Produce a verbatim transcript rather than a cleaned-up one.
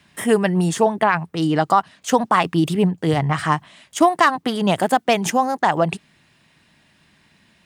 คือมันมีช่วงกลางปีแล้วก็ช่วงปลายปีที่พิมพ์เตือนนะคะช่วงกลางปีเนี่ยก็จะเป็นช่วงตั้งแต่วันที่